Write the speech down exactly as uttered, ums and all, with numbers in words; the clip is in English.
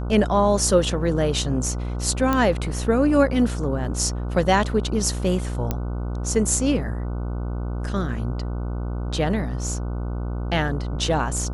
In all social relations, strive to throw your influence for that which is faithful, sincere, kind, generous, and just.